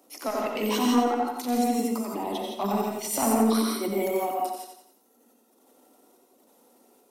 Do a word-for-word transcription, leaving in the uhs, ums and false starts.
Pwyllgor i rhan adran fydd Gwener oherwydd salwch i'r aelod.